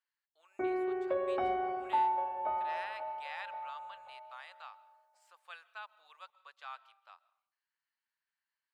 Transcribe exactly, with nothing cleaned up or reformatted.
उन्नी सौ छब्बी च उ'नें त्रै गैर ब्राह्मन नेताएं दा सफलतापूर्वक बचाऽ कीता।